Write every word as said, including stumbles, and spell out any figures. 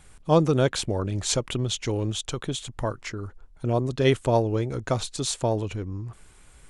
On the next morning Septimus Jones took his departure, and on the day following Augustus followed him.